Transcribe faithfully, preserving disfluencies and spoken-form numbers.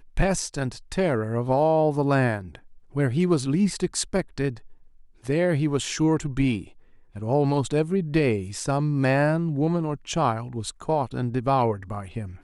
pest and terror of all the land. Where he was least expected, there he was sure to be, and almost every day some man, woman, or child was caught and devoured by him.